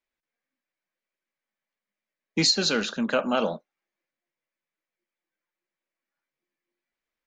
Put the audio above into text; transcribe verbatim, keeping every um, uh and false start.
These scissors can cut metal.